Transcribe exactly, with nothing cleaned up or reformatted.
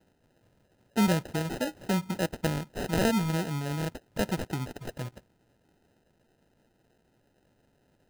In der Kirche finden etwa zweimal im Monat Gottesdienste statt.